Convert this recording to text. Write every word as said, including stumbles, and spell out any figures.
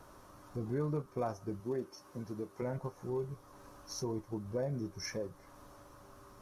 The builder placed the bricks into the plank of wood so it would bend into shape.